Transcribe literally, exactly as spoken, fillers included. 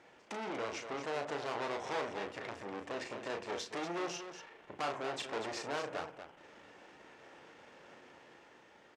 Τήλος, που είχατε ζαγοροχώρια και καθηγητές και τέτοιος τήλος, υπάρχουν έτσι πολύ συνάρτα.